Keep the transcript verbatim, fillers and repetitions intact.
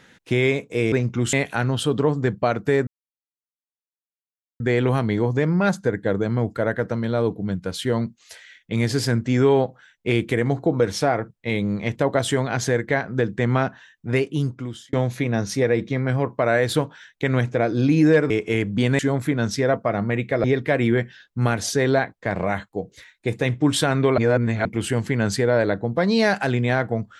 que eh, incluye a nosotros de parte de los amigos de Mastercard. Déjame buscar acá también la documentación. En ese sentido, eh, queremos conversar en esta ocasión acerca del tema de inclusión financiera. ¿Y quién mejor para eso que nuestra líder de eh, inclusión financiera para América Latina y el Caribe, Marcela Carrasco, que está impulsando la inclusión financiera de la compañía, alineada con